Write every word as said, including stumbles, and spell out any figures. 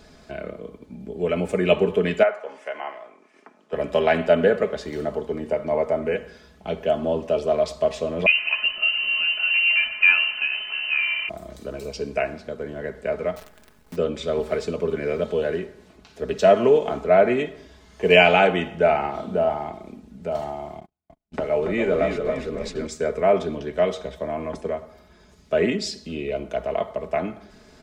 Eh, volem oferir l'oportunitat, com fem durant tot l'any també, però que sigui una oportunitat nova també, a que moltes de les persones de més de cent anys que tenim aquest teatre doncs ofereixin l'oportunitat de poder-hi trepitjar-lo, entrar-hi, crear l'hàbit de, de, de, de gaudir de les representacions teatrals i musicals que es fan al nostre país i en català. Per tant,